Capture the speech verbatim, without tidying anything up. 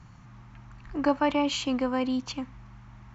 говорящий говорите